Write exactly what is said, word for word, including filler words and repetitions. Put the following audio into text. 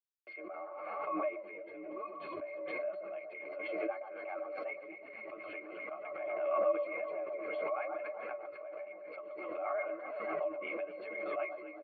From Mayfield to moved to Spain in two thousand nineteen, so she could access Canada safely once treatment was not effective. Although she has been prescribed medical cannabis by many consultants of Ireland under the ministerial license.